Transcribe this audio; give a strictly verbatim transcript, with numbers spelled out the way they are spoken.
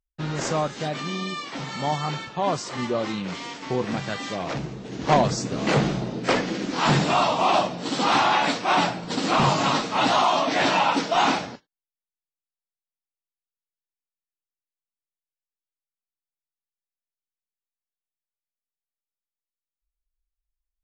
نثار کردی ما هم پاس می‌داریم حرمتت را پاس دار.